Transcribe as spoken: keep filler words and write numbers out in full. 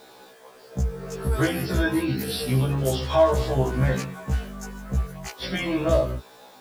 Written to the leaders, even the most powerful of men, screaming up